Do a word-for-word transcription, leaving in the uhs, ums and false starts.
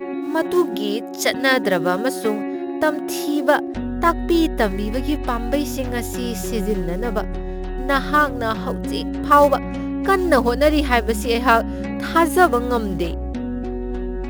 ꯃꯗꯨꯒꯤ ꯆꯠꯅꯗ꯭ꯔꯕ ꯑꯃꯁꯨꯡ ꯇꯝꯊꯤꯕ ꯇꯥꯛꯄꯤ ꯇꯝꯕꯤꯕꯒꯤ ꯄꯥꯝꯕꯩꯁꯤꯡ ꯑꯁꯤ ꯁꯤꯖꯤꯟꯅꯅꯕ ꯅꯍꯥꯛꯅ ꯍꯧꯖꯤꯛ ꯐꯥꯎꯕ ꯀꯟꯅ ꯍꯣꯠꯅꯔꯤ ꯍꯥꯏꯕꯁꯤ ꯑꯩꯍꯥꯛ ꯊꯥꯖꯕ ꯉꯝꯗꯦ꯫